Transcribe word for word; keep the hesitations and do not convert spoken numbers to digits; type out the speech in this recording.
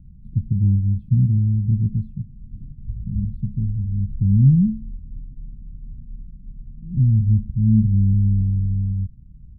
tout à fait des réactions de, de rotation. En densité, je vais mettre moins. Et je vais prendre... Euh,